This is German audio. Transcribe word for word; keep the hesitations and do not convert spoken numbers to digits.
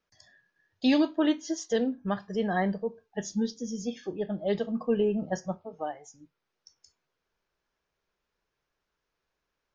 Die junge Polizistin machte den Eindruck, als müsste sie sich vor ihren älteren Kollegen erst noch beweisen.